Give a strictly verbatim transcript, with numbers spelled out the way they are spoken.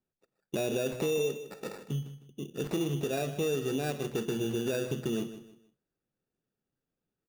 La verdad es que es que ni siquiera puedo decir nada porque pues eso ya es opinión.